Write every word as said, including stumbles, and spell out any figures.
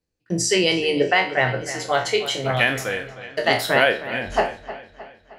You can see Annie in the background, but this is my teaching line. I can see it. The background. It's great, yeah.